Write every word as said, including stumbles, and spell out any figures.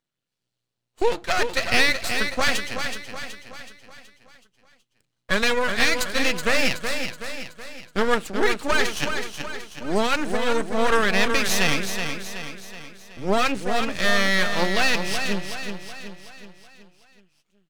Who got to ask the question? And they were asked in advance. There were three questions. One from a reporter at N B C, one from a alleged